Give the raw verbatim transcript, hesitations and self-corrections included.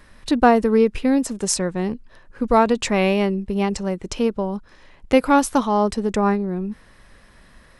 By the reappearance of the servant, who brought a tray and began to lay the table, they crossed the hall to the drawing-room.